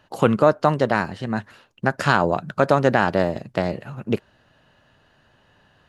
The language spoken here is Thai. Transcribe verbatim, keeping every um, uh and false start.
คนก็ต้องจะด่าใช่ไหมนักข่าวอ่ะก็ต้องจะด่าแต่แต่เด็ก